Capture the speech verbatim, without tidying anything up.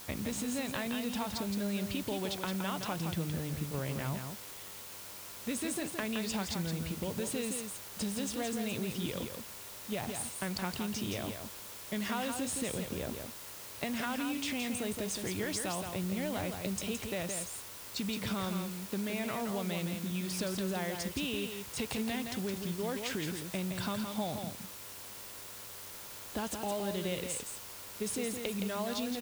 This isn't, I need to talk to a million people, which I'm not talking to a million people right now. This isn't, I need to talk to a million people. This is, does this resonate with you? Yes, I'm talking to you. And how does this sit with you? And how do you translate this for yourself in your life and take this to become the man or woman you so desire to be, to connect with your truth and come home? That's all that it is. This is acknowledging the